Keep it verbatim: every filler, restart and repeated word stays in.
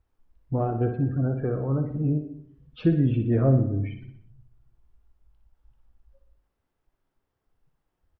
معرفی کنه فرعون که این چه ویژگی ها داشت.